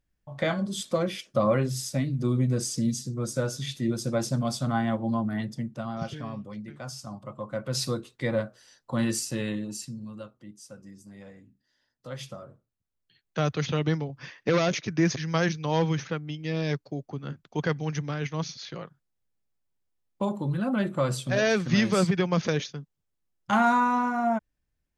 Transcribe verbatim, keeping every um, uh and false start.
Qualquer um dos Toy Stories, sem dúvida, assim, se você assistir, você vai se emocionar em algum momento. Então, eu acho que é uma Sim, boa sim. indicação para qualquer pessoa que queira conhecer esse mundo da Pixar, Disney aí. Toy Story. Tá, tua história é bem bom. Eu acho que desses mais novos, pra mim, é Coco, né? Coco é bom demais, nossa senhora. Pouco, me lembra de qual é esse filme, É que filme é Viva a esse? Vida é uma Festa. Ah!